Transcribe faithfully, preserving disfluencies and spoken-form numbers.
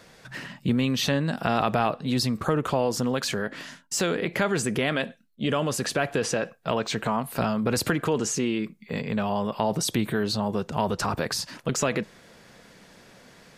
Yiming Shen uh, about using protocols in Elixir. So it covers the gamut. You'd almost expect this at ElixirConf, um, but it's pretty cool to see, you know, all, all the speakers and all the all the topics. Looks like it.